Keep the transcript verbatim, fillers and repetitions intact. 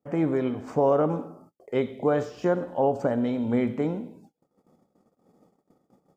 will form a question of any meeting